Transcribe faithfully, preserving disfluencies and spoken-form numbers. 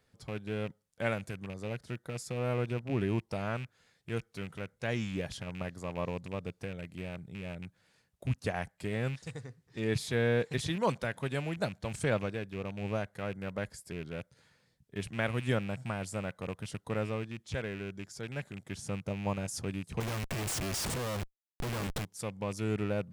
hogy ellentétben az Electric Castle-vel, hogy a buli után jöttünk le teljesen megzavarodva, de tényleg ilyen, ilyen kutyákként, és, és így mondták, hogy amúgy nem tudom, fél vagy egy óra múlva el kell adni a backstage-et, és mert hogy jönnek más zenekarok, és akkor ez ahogy így cserélődik, szóval nekünk is szerintem van ez, hogy így hogyan készülsz föl, hogyan tudsz abba az őrületbe